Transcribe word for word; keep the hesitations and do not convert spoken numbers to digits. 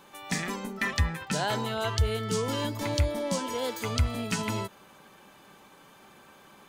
Dami wapendwe kunde tumi